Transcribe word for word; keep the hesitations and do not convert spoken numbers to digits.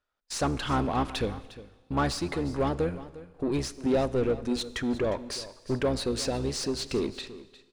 Some time after, my second brother, who is the other of these two dogs, would also sell his estate.